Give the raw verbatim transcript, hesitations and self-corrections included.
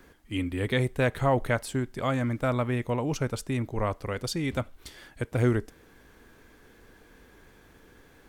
Indie-kehittäjä Cowcat syytti aiemmin tällä viikolla useita Steam-kuraattoreita siitä, että he yrittävät